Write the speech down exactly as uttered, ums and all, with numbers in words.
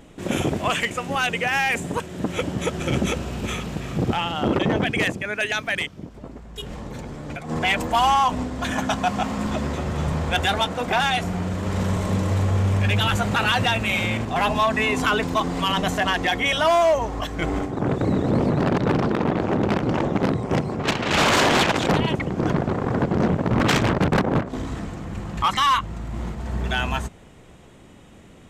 Oh, semua nih guys. Ah, udah nyampe nih guys, kita udah nyampe nih. Tempo. Ngejar waktu guys. Jadi kalah sebentar aja ini. Orang mau disalip kok malah ngesen aja, gilo. Kakak. Udah mas.